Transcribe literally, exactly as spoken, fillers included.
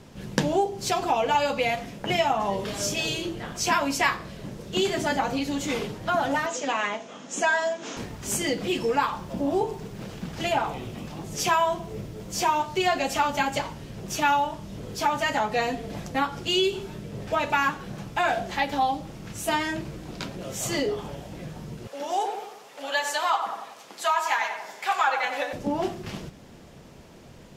五，胸口绕右边，六七敲一下，一的时候脚踢出去，二拉起来，三四屁股绕，五六敲敲，第二个敲加脚，敲敲加脚跟，然后一外八，二抬头，三四五五的时候抓起来 ，come on 的感觉，五。